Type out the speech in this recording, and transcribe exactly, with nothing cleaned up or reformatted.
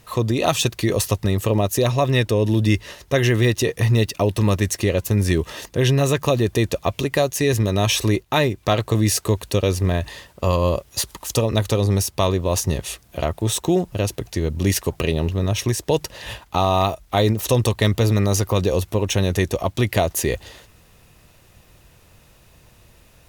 chody a všetky ostatné informácie a hlavne je to od ľudí, takže viete hneď automaticky recenziu. Takže na základe tejto aplikácie sme našli aj parkovisko, ktoré sme, na ktorom sme spali vlastne v Rakúsku, respektíve blízko pri ňom sme našli spot a aj v tomto kempe sme na základe odporúčania tejto aplikácie